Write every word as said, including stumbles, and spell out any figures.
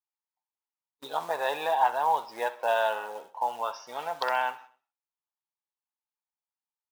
ایران به دلیل عدم عضویت در کنوانسیون برن